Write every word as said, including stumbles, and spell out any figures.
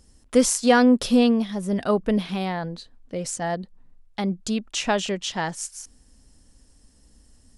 "This young king has an open hand," they said, "and deep treasure chests.